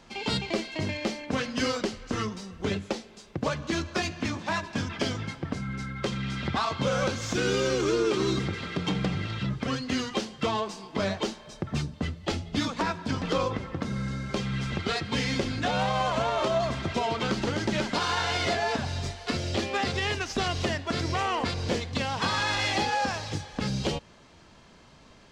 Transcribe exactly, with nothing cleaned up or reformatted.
When you're through with what you think you have to do, I'll pursue. When you've gone where you have to go, let me know. Wanna take you higher. You think you're into something, but you're wrong. Take you higher.